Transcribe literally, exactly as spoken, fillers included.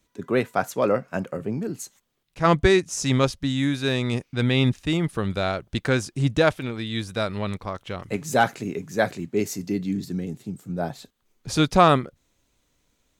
The Great Fats Waller and Irving Mills. Count Basie must be using the main theme from that, because he definitely used that in One O'Clock Jump. Exactly, exactly. Basie did use the main theme from that. So, Tom,